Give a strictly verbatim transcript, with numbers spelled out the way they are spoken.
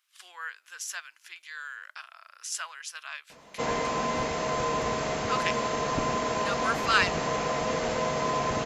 for the seven-figure uh, sellers that I've connected with. Okay, number five.